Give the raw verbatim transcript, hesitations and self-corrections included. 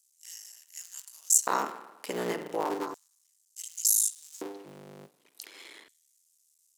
eh, è una cosa che non è buona per nessuno.